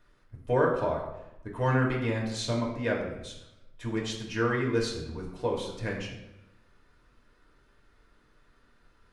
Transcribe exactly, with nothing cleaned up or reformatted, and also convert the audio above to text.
At four o'clock, the coroner began to sum up the evidence, to which the jury listened with close attention.